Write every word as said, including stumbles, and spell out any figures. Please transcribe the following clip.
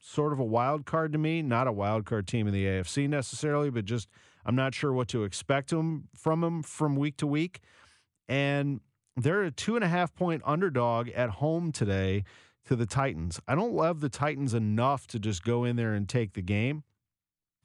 sort of a wild card to me. Not a wild card team in the A F C necessarily, but just I'm not sure what to expect them, from them from week to week. And they're a two and a half point underdog at home today to the Titans. I don't love the Titans enough to just go in there and take the game.